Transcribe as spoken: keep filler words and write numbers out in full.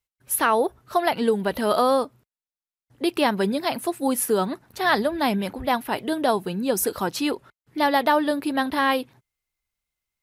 sáu. Không lạnh lùng và thờ ơ. Đi kèm với những hạnh phúc vui sướng, chắc hẳn lúc này mẹ cũng đang phải đương đầu với nhiều sự khó chịu. Nào là đau lưng khi mang thai,